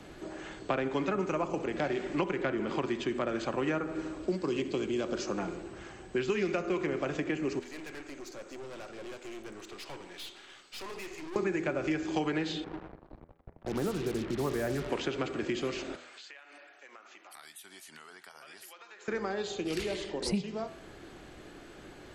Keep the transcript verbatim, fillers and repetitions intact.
para encontrar un trabajo precario, no precario, mejor dicho, y para desarrollar un proyecto de vida personal. Les doy un dato que me parece que es lo suficientemente ilustrativo de la realidad que viven nuestros jóvenes. Solo diecinueve de cada diez jóvenes, o menores de veintinueve años, por ser más precisos, se han emancipado. Ha dicho diecinueve de cada diez. La desigualdad extrema es, señorías, corrosiva. Sí.